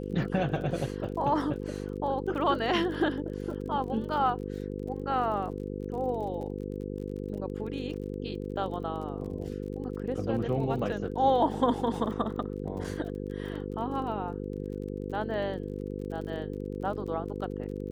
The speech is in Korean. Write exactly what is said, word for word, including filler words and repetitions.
어, 어 그러네. 아 뭔가 뭔가 더 뭔가 불이익이 있다거나 어, 뭔가 그랬어야 될 것 같은. 있었지. 어. 어. 아 나는 나는 나도 너랑 똑같아.